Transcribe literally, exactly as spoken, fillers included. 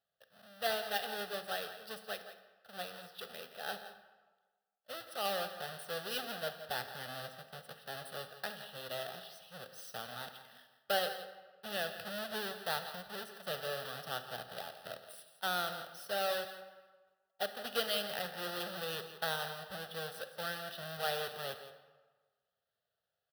then that he was like, just like claims Jamaica. It's all offensive. Even the backhand is offensive. I hate it. I just hate it so much. But, you know, can we do fashion, please? Because I really want to talk about the outfits. Um, so, at the beginning, I really hate um, Paige's orange and white, like,